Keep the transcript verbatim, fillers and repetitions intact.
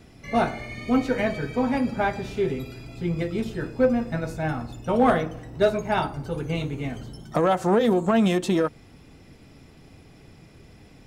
But once you're entered, go ahead and practice shooting so you can get used to your equipment and the sounds. Don't worry, it doesn't count until the game begins. A referee will bring you to your